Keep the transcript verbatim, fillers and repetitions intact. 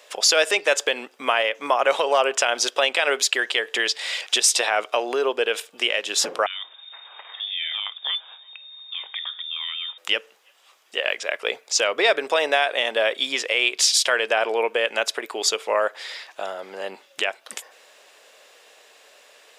So I think that's been my motto a lot of times, is playing kind of obscure characters just to have a little bit of the edge of surprise. Yep. Yeah, exactly. So, but yeah, I've been playing that, and uh, Ys eight started that a little bit, and that's pretty cool so far. Um, and then, yeah.